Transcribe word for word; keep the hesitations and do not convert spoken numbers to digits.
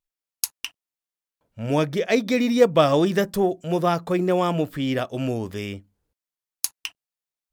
Mwangi aingĩririe mbaũ ithatũ mũthako-inĩ wa mũbira ũmũthĩ.